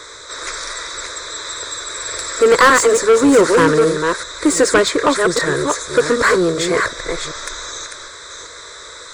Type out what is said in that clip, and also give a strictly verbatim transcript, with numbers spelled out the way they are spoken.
In the absence of a real family, this is where she often turns for companionship.